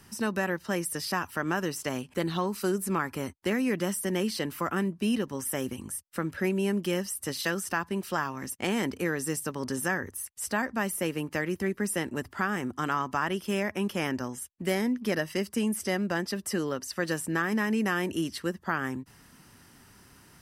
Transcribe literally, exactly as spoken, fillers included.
There's no better place to shop for Mother's Day than Whole Foods Market. They're your destination for unbeatable savings. From premium gifts to show-stopping flowers and irresistible desserts. Start by saving thirty-three percent with Prime on all body care and candles. Then get a fifteen stem bunch of tulips for just nine ninety-nine each with Prime.